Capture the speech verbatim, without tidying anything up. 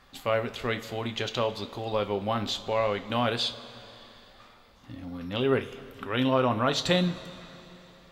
Favourite three forty just holds the call over one, Spyro Ignitus. And we're nearly ready. Green light on race ten.